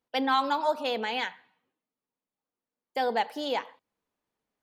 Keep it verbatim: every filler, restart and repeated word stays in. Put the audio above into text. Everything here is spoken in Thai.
เป็นน้องน้องโอเคไหมอ่ะเจอแบบพี่อ่ะ